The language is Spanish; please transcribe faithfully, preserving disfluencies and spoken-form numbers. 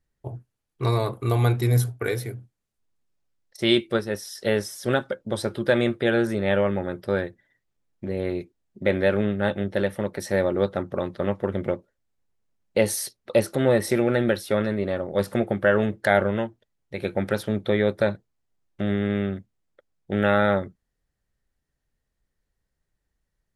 No, no mantiene su precio. Sí, pues es, es una, pe- o sea, tú también pierdes dinero al momento de, de vender una- un teléfono que se devalúa tan pronto, ¿no? Por ejemplo, es, es como decir una inversión en dinero, o es como comprar un carro, ¿no? De que compras un Toyota, un, una,